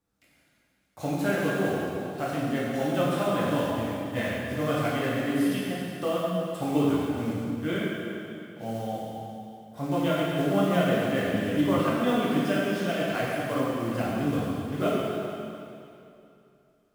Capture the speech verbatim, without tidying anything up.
검찰에서도 사실 이제 범정 차원에서 네, 그동안 자기네들이 수집했던 정보들을 어, 광범위하게 복원해야 되는데 이걸 한 명이 그 짧은 시간에 다 했을 거라고 보이지 않는 거죠. 그러니까